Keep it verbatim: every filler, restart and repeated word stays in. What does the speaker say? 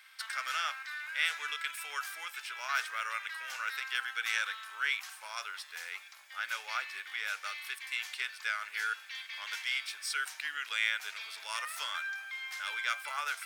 coming up, and we're looking forward. fourth of July is right around the corner. I think everybody had a great Father's Day. I know I did. We had about fifteen kids down here on the beach at Surf Guru Land, and it was a lot of fun. Now, we got Father